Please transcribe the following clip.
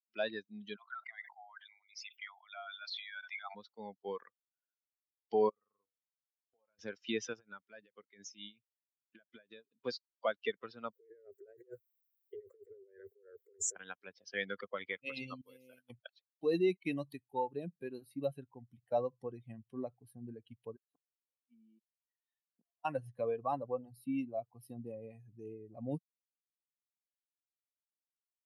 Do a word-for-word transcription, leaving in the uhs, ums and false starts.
playas. Yo no creo que me cobre el municipio o la, la ciudad, digamos, como por, por, por hacer fiestas en la playa, porque en sí la playa, pues cualquier persona puede ir a la playa y no creo que nos vayan a cobrar por estar en la playa, sabiendo que cualquier persona eh, puede estar en la playa. Puede que no te cobren, pero sí va a ser complicado, por ejemplo, la cuestión del equipo de y bandas, es que haber banda, bueno, sí, la cuestión de, de la música.